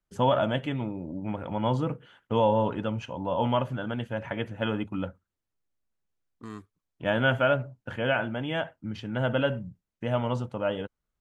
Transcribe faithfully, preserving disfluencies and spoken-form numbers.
صور اماكن ومناظر، اللي هو واو ايه ده ما شاء الله، اول مره اعرف ان المانيا فيها الحاجات الحلوه دي كلها. امم. يعني انا فعلا تخيل المانيا مش انها بلد فيها مناظر طبيعيه،